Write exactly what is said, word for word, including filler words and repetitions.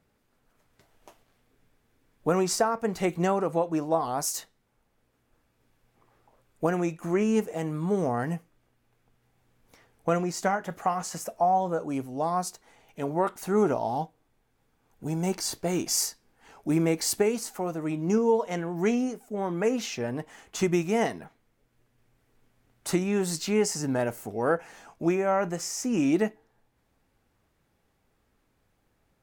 When we stop and take note of what we lost, when we grieve and mourn, when we start to process all that we've lost and work through it all, we make space. We make space for the renewal and reformation to begin. To use Jesus' metaphor, we are the seed